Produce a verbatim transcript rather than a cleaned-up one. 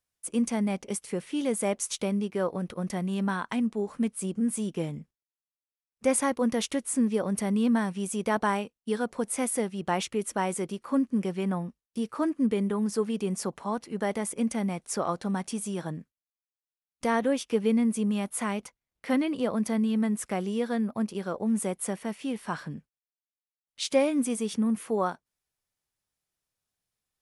Das Internet ist für viele Selbstständige und Unternehmer ein Buch mit sieben Siegeln. Deshalb unterstützen wir Unternehmer wie Sie dabei, ihre Prozesse wie beispielsweise die Kundengewinnung, die Kundenbindung sowie den Support über das Internet zu automatisieren. Dadurch gewinnen Sie mehr Zeit, können Ihr Unternehmen skalieren und Ihre Umsätze vervielfachen. Stellen Sie sich nun vor,